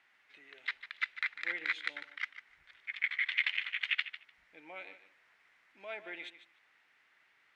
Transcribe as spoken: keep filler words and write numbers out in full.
the uh, braiding stone. And my my braiding